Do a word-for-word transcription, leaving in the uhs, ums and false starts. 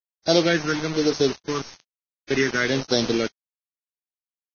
Hello guys, welcome to the Salesforce Career Guidance by Interlogic.